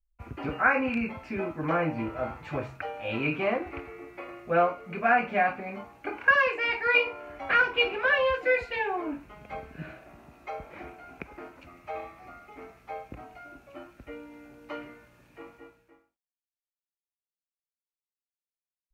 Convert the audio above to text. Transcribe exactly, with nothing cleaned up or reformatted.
Do I need to remind you of choice A again? Well, goodbye, Catherine. Goodbye, Zachary. I'll give you my answer soon.